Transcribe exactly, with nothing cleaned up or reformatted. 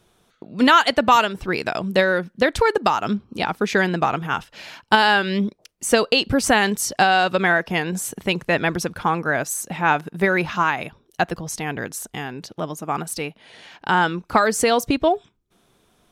Not at the bottom three, though. They're they're toward the bottom. Yeah, for sure in the bottom half. Um, so eight percent of Americans think that members of Congress have very high ethical standards and levels of honesty. Um, Cars salespeople,